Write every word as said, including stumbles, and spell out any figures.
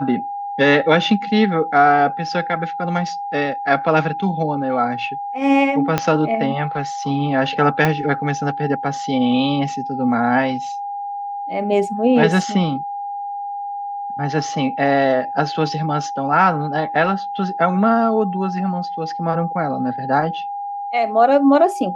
É, eu acho incrível, a pessoa acaba ficando mais. É, a palavra é turrona, eu acho. É, Com o passar do é, tempo, assim, acho que ela perde, vai começando a perder a paciência e tudo mais. é mesmo Mas isso. assim, mas assim, é, as suas irmãs estão lá, né? Elas, tu- é uma ou duas irmãs tuas que moram com ela, não é verdade? É, mora, mora assim,